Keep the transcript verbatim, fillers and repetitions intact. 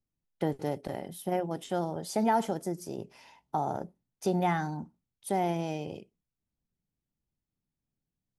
对对对，所以我就先要求自己，呃，尽量最